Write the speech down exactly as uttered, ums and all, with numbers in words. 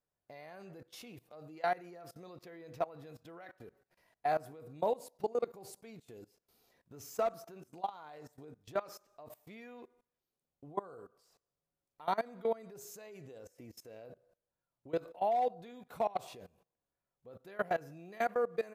and the chief of the I D F's military intelligence directive. As with most political speeches, the substance lies with just a few words. I'm going to say this, he said, with all due caution, but there has never been